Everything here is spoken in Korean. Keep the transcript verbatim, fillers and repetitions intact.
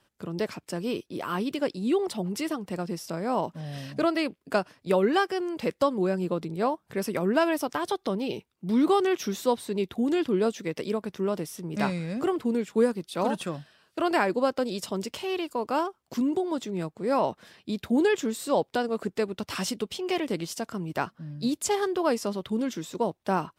그런데 갑자기 이 아이디가 이용 정지 상태가 됐어요. 음. 그런데 그러니까 연락은 됐던 모양이거든요. 그래서 연락을 해서 따졌더니 물건을 줄 수 없으니 돈을 돌려주겠다 이렇게 둘러댔습니다. 예. 그럼 돈을 줘야겠죠. 그렇죠. 그런데 알고 봤더니 이 전직 K리거가 군복무 중이었고요. 이 돈을 줄 수 없다는 걸 그때부터 다시 또 핑계를 대기 시작합니다. 음. 이체 한도가 있어서 돈을 줄 수가 없다.